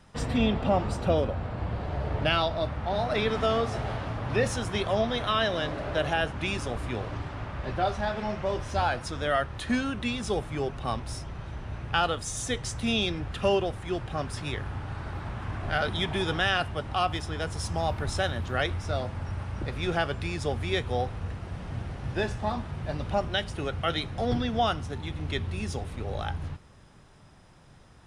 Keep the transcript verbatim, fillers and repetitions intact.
sixteen pumps total. Now, of all eight of those, this is the only island that has diesel fuel. It does have it on both sides, so there are two diesel fuel pumps out of sixteen total fuel pumps here. Uh, you do the math, but obviously that's a small percentage, right? So if you have a diesel vehicle, this pump and the pump next to it are the only ones that you can get diesel fuel at.